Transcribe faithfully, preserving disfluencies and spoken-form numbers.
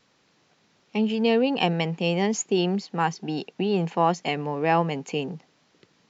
engineering and maintenance teams must be reinforced and morale maintained